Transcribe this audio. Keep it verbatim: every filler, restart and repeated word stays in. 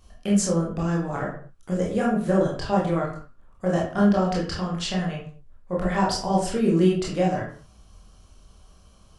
insolent Bywater, or that young villain Todd York, or that undaunted Tom Channing, or perhaps all three leagued together.